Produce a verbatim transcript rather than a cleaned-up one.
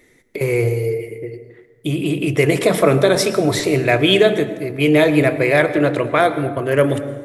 Eh, y, y- y tenés que afrontar así como si en la vida te, te viene alguien a pegarte una trompada, como cuando éramos